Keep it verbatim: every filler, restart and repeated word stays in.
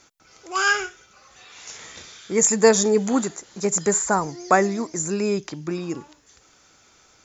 если даже не будет я тебя сам полью из лейки блин